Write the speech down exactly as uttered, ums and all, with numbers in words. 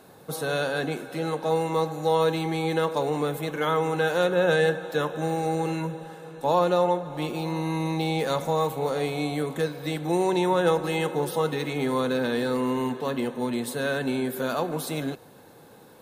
موسى أن ائت القوم الظالمين قوم فرعون ألا يتقون قال رب إني أخاف أن يكذبون ويضيق صدري ولا ينطلق لساني فأرسل